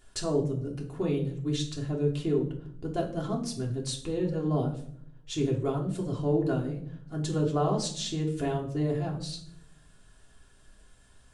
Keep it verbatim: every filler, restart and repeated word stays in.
told them that the Queen had wished to have her killed, but that the huntsman had spared her life. She had run for the whole day, until at last she had found their house.